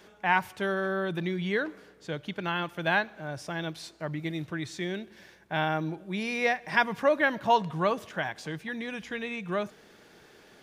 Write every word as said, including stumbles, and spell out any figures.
after the new year, so keep an eye out for that. Uh, sign-ups are beginning pretty soon. Um, we have a program called Growth Track. So if you're new to Trinity, Growth